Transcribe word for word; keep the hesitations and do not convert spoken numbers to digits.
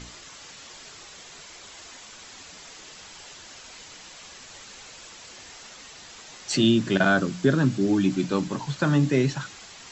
Sí, claro, pierden público y todo, por justamente esas